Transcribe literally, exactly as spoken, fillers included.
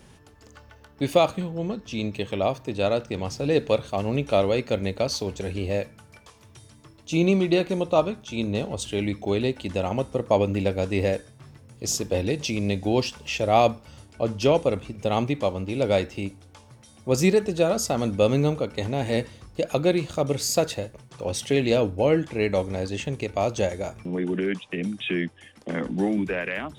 वफाकी हुकूमत चीन के खिलाफ तिजारत के मसले पर कानूनी कार्रवाई करने का सोच रही है। चीनी मीडिया के मुताबिक चीन ने ऑस्ट्रेलियाई कोयले की दरामद पर पाबंदी लगा दी है। इससे पहले चीन ने गोश्त, शराब और जौ पर भी दरामदी पाबंदी लगाई थी। वज़ीर तिजारत साइमन बर्मिंघम का कहना है कि अगर ये खबर सच है तो ऑस्ट्रेलिया वर्ल्ड ट्रेड ऑर्गेनाइजेशन के पास जाएगा। We would urge them to uh, rule that out.